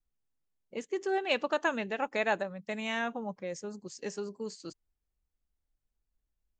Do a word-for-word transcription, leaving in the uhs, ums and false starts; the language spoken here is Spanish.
Es que tuve mi época también de rockera, también tenía como que esos, gus- esos gustos.